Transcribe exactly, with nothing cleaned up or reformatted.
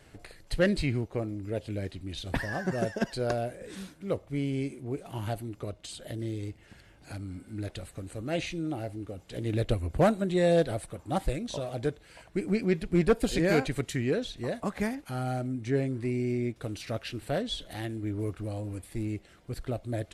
twenty who congratulated me so far, but uh, look, we, we I haven't got any um, letter of confirmation. I haven't got any letter of appointment yet. I've got nothing. So oh. I did. We we we did, we did the security yeah. for two years. Yeah. Okay. Um, during the construction phase, and we worked well with the with Club Med